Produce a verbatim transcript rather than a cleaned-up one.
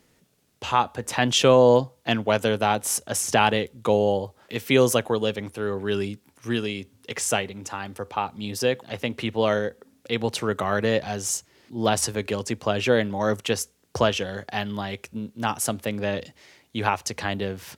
pot potential and whether that's a static goal. It feels like we're living through a really, really exciting time for pop music. I think people are able to regard it as less of a guilty pleasure and more of just pleasure, and like not something that you have to kind of